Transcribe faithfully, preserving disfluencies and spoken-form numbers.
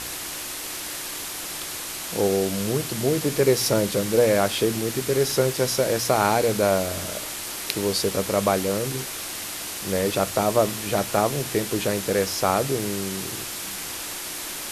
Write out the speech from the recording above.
Oh, muito, muito interessante, André. Achei muito interessante essa, essa área da, que você está trabalhando, né? Já estava já tava um tempo já interessado em,